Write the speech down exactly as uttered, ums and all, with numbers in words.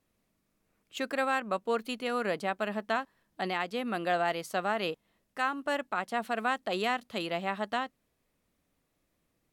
શુક્રવાર બપોરથી તેઓ રજા પર હતા અને આજે મંગળવારે સવારે કામ પર પાછા ફરવા તૈયાર થઈ રહ્યા હતા.